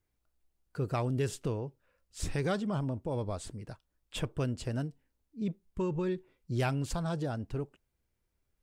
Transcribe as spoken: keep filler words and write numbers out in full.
그 가운데서도 세 가지만 한번 뽑아봤습니다. 첫 번째는 입법을 양산하지 않도록